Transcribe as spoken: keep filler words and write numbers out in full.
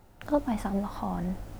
ก็ไปซ้ำละคร